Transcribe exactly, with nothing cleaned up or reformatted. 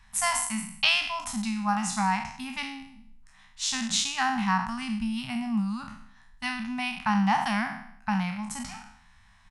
Princess is able to do what is right, even should she unhappily be in a mood that would make another unable to do.